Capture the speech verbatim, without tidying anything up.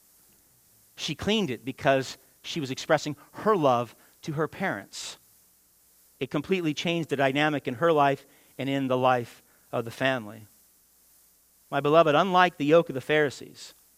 She cleaned it because she was expressing her love to her parents. It completely changed the dynamic in her life and in the life of the family. My beloved, unlike the yoke of the Pharisees,